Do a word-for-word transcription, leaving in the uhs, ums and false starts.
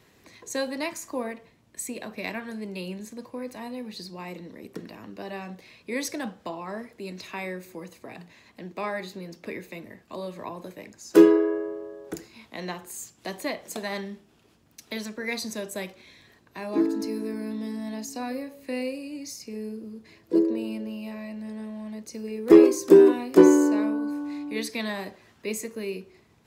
So the next chord, see, okay, I don't know the names of the chords either, which is why I didn't write them down, but um, you're just gonna bar the entire fourth fret, and bar just means put your finger all over all the things. And that's, that's it. So then there's a progression, so it's like, I walked into the room and then I saw your face, you looked me in the eye and then I wanted to erase myself. You're just gonna basically